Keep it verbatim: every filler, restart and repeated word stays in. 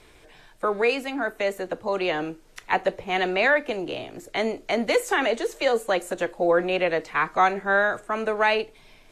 for raising her fist at the podium at the Pan American Games. And, and this time it just feels like such a coordinated attack on her from the right.